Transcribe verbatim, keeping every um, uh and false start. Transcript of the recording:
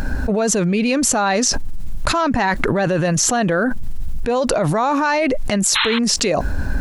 was of medium size, compact rather than slender, built of rawhide and spring steel.